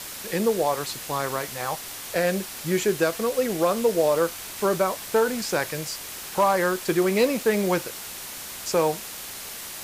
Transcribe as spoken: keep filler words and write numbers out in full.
in the water supply right now, and you should definitely run the water for about thirty seconds prior to doing anything with it. So